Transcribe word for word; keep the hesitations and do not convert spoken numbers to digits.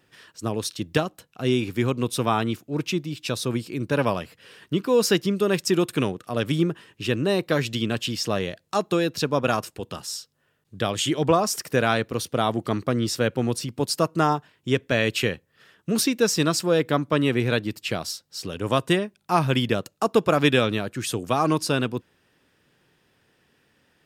Znalosti dat a jejich vyhodnocování v určitých časových intervalech. Nikoho se tímto nechci dotknout, ale vím, že ne každý na čísla je a to je třeba brát v potaz. Další oblast, která je pro správu kampaní své pomocí podstatná, je péče. Musíte si na svoje kampaně vyhradit čas, sledovat je a hlídat, a to pravidelně, ať už jsou Vánoce nebo